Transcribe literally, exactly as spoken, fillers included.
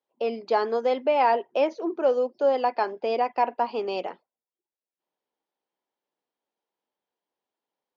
El llano del Beal es un producto de la cantera cartagenera.